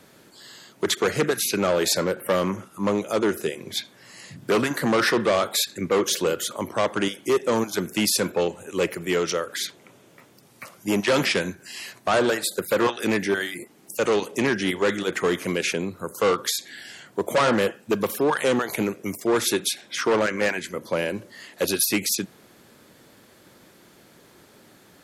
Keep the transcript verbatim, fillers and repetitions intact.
which prohibits Denali Summit from, among other things, building commercial docks and boat slips on property it owns in fee simple at Lake of the Ozarks. The injunction violates the Federal Energy, Federal Energy Regulatory Commission, or FERC's, requirement that before Ameren can enforce its shoreline management plan, as it seeks to